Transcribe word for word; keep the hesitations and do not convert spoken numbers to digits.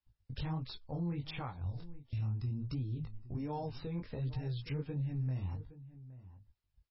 Count only child, and indeed we all think that it has driven him mad.